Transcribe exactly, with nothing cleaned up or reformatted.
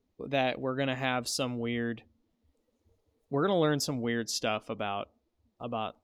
that we're going to have some weird, we're going to learn some weird stuff about, about